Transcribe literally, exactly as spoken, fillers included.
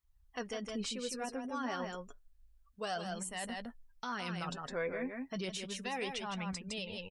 Evidently she was rather wild. Well, he said, I am not a courier, and yet she was very charming to me.